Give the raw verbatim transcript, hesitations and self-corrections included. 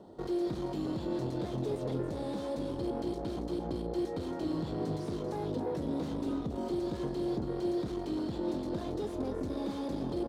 Like it's